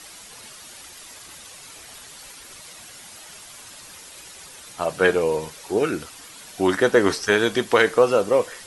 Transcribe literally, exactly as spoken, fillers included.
Ah, pero cool. Cool que te guste ese tipo de cosas, bro.